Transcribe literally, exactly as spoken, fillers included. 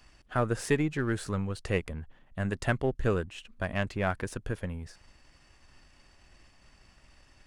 How the city Jerusalem was taken, and the temple pillaged by Antiochus Epiphanes.